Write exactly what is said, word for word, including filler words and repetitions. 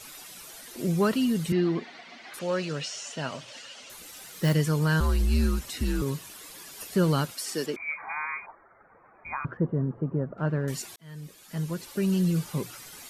What do you do for yourself that is allowing you to fill up so that you have oxygen to give others, and, and what's bringing you hope?